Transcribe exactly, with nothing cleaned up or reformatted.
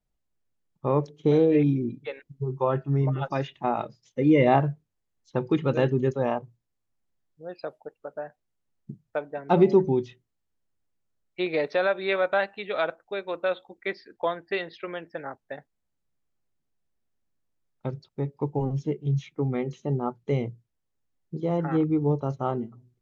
Okay, पर लेकिन you got me in the bus first half. सही है यार, सब कुछ पता है हम्म, तुझे तो यार। मुझे सब कुछ पता है, सब जानता अभी हूँ तू मैं। पूछ। ठीक है, चल अब ये बता कि जो अर्थक्वेक होता है उसको किस कौन से इंस्ट्रूमेंट से नापते हैं? अर्थक्वेक को कौन से इंस्ट्रूमेंट से नापते हैं? यार हाँ। ये भी बहुत आसान है।